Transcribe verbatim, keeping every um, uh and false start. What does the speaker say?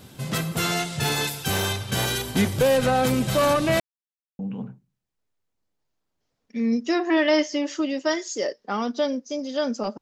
嗯，就是类似于数据分析，然后政经济政策